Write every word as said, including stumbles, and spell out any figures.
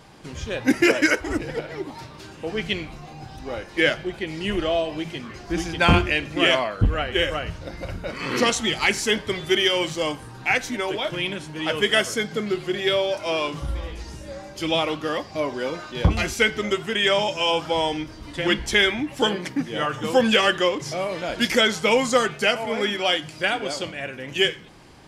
Oh, shit. Right. Yeah. But we can. Right. Yeah. We can mute all. We can. This we is can not N P R. Right. Right. Yeah. Right. Trust me, I sent them videos of. Actually, you know the what? Cleanest videos I think ever. I sent them the video of Gelato Girl. Oh, really? Yeah. I sent them the video of um Tim? with Tim from Tim? Yard Goats. from Yard Goats. Oh, nice. Because those are definitely oh, like that was that some one. editing. Yeah.